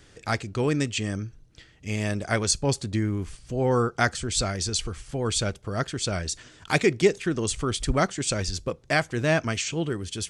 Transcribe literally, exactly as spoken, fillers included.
I could go in the gym, and I was supposed to do four exercises for four sets per exercise. I could get through those first two exercises, but after that, my shoulder was just